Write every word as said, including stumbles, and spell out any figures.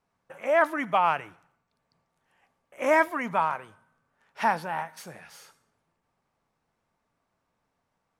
Everybody, everybody has access.